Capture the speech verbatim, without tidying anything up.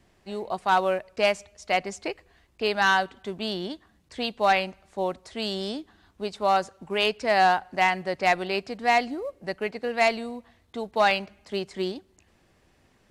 value of our test statistic came out to be three point four three, which was greater than the tabulated value, the critical value two point three three.